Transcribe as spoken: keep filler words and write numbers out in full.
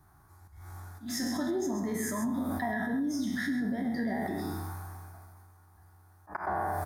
Ils se produisent en décembre à la remise du prix Nobel de la paix.